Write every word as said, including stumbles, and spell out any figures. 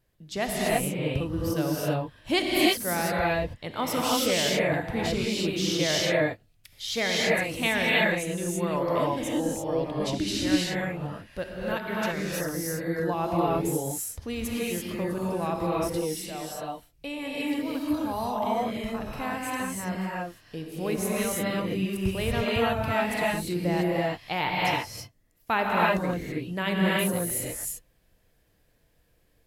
Jesse Peluso. Hit, hit subscribe, and also share. share. I appreciate you would share, share it. Sharing, sharing, caring in this new world, in this old world. We should be sharing more, but not your germs or your globules. Please keep your COVID globules to yourself. And if you want to call in a podcast and have a voicemail that you've played on the podcast, you can do that at five one three, nine one six